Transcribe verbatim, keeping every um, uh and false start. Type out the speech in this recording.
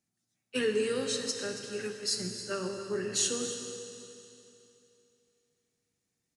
El dios está aquí representado por el sol.